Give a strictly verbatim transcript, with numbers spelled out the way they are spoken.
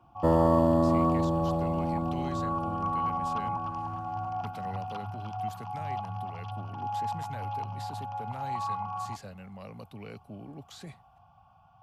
keskusteluihin toisen kuuntelemiseen. Nyt ollaan paljon puhuttu just, että nainen tulee kuulluksi. Esimerkiksi näytelmissä sitten naisen sisäinen maailma tulee kuulluksi.